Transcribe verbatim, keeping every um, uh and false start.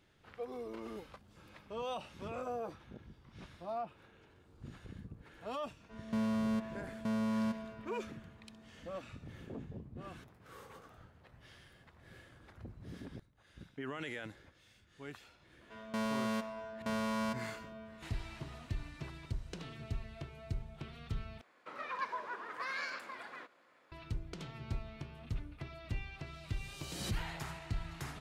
아, 아, 아, 아, 네. 아, 아. We run again. Wait.